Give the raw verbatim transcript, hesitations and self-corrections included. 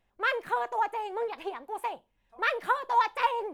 มันคือตัวจริงมึงอย่าเถียงกูสิมันคือตัวจริง